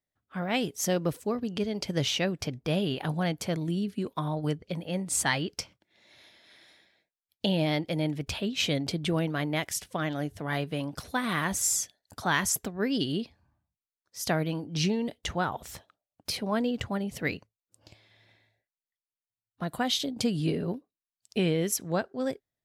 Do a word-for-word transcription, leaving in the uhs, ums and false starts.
All right, so before we get into the show today, I wanted to leave you all with an insight and an invitation to join my next Finally Thriving class, Class three, starting June twelfth, twenty twenty-three. My question to you is, what will it